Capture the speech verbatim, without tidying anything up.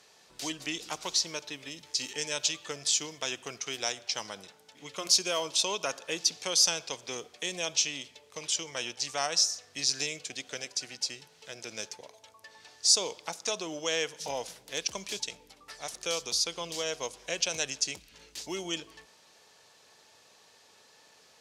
will be approximately the energy consumed by a country like Germany. We consider also that eighty percent of the energy consumed by a device is linked to the connectivity and the network. So, after the wave of edge computing, after the second wave of edge analytics, we will